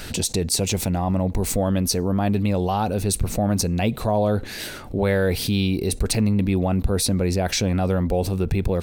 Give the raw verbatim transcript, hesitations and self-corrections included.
just did such a phenomenal performance. It reminded me a lot of his performance in Nightcrawler, where he is pretending to be one person, but he's actually another, and both of the people are